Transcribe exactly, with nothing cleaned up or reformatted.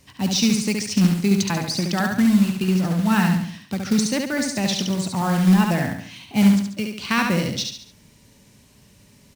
I choose sixteen food types, so dark green leafies are one, but cruciferous vegetables are another. And it, cabbage